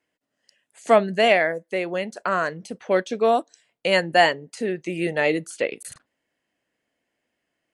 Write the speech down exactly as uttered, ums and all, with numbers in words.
From there they went on to Portugal and then to the United States.